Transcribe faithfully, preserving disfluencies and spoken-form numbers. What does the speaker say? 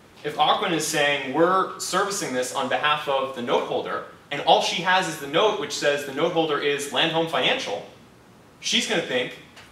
If Ocwen is saying we're servicing this on behalf of the note holder, and all she has is the note which says the note holder is Land Home Financial, she's going to think,